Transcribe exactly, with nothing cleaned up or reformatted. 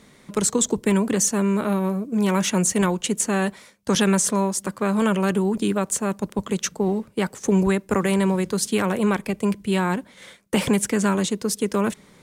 Porskou skupinu, kde jsem měla šanci naučit se to řemeslo z takového nadhledu, dívat se pod pokličku, jak funguje prodej nemovitostí, ale i marketing, P R, technické záležitosti, tohle.